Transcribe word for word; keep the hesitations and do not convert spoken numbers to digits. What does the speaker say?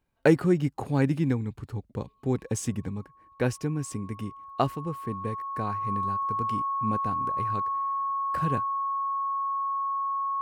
ꯑꯩꯈꯣꯏꯒꯤ ꯈ꯭ꯋꯥꯏꯗꯒꯤ ꯅꯧꯅ ꯄꯨꯊꯣꯛꯄ ꯄꯣꯠ ꯑꯁꯤꯒꯤꯗꯃꯛ ꯀꯁꯇꯃꯔꯁꯤꯡꯗꯒꯤ ꯑꯐꯕ ꯐꯤꯗꯕꯦꯛ ꯀꯥ ꯍꯦꯟꯅ ꯂꯥꯛꯇꯕꯒꯤ ꯃꯇꯥꯡꯗ ꯑꯩꯍꯥꯛ ꯈꯔ